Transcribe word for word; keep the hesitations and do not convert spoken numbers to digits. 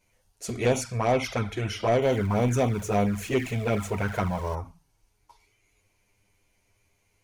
Zum ersten Mal stand Til Schweiger gemeinsam mit seinen vier Kindern vor der Kamera.